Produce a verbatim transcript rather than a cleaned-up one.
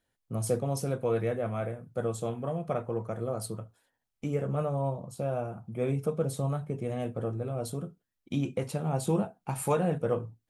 No sé cómo se le podría llamar, eh, pero son bromas para colocar en la basura. Y hermano, o sea, yo he visto personas que tienen el perol de la basura y echan la basura afuera del perol.